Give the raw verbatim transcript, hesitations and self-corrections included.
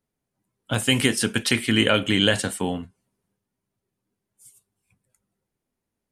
I think it's a particularly ugly letter form.